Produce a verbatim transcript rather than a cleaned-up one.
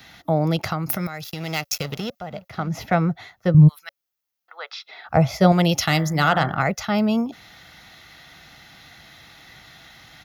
only come from our human activity, but it comes from the movement, which are so many times not on our timing.